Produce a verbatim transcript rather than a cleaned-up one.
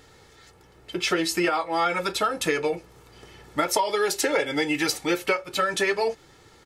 to trace the outline of the turntable. And that's all there is to it. And then you just lift up the turntable